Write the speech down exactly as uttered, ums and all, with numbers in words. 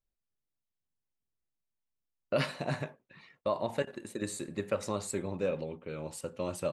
Bon, en fait, c'est des, des personnages secondaires, donc euh, on s'attend à ça.